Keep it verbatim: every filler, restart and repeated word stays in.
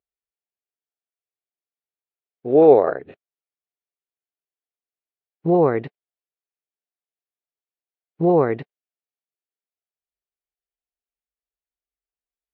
Ward. Ward. Ward.